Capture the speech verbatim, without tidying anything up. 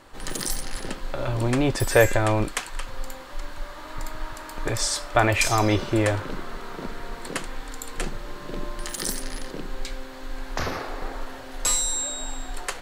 Uh, we need to take out this Spanish army here.